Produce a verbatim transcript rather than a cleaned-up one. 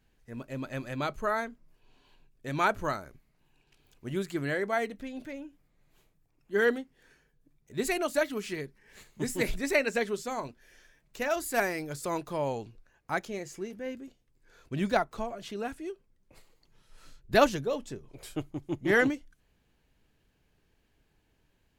In, in, in, in my prime, in my prime, when you was giving everybody the ping ping, you heard me? This ain't no sexual shit. This ain't, this ain't a sexual song. Kel sang a song called I Can't Sleep, Baby. When you got caught and she left you, that was your go-to. You hear me?